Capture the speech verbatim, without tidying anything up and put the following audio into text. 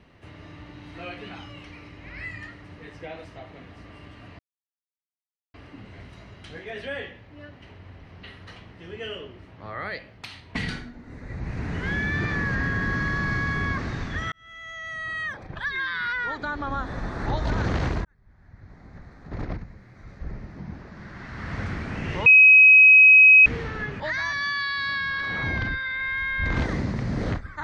No, it cannot. It's got to stop when it's okay. Are you guys ready? Yep. Here we go. All right. Hold on, Mama. Hold on.